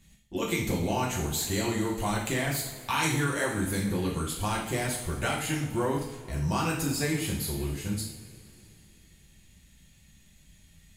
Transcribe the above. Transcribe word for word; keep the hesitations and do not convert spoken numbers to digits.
Looking to launch or scale your podcast? I Hear Everything delivers podcast production, growth, and monetization solutions